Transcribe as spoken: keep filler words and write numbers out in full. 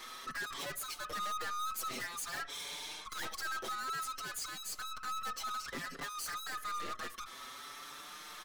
Herzlich willkommen beim Zuhause. Aktuelle Situation ist natürlich F M Sender von